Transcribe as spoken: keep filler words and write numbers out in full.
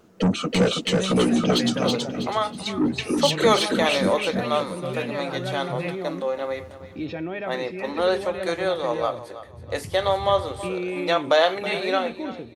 Don't forget to check the latest. Ama çok gördük yani o takımdan takıma geçen, o takımda oynamayıp. Hani bunları da çok görüyoruz valla artık. Eskiden olmazdı. Ya Bayern Münih İran